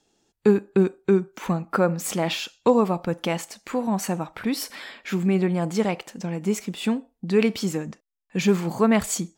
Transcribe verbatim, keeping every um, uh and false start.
eee.com slash au revoir podcast pour en savoir plus. Je vous mets le lien direct dans la description de l'épisode. Je vous remercie